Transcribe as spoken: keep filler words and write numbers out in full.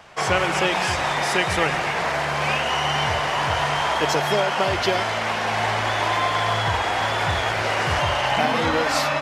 seven six, six three. It's a third major. And he was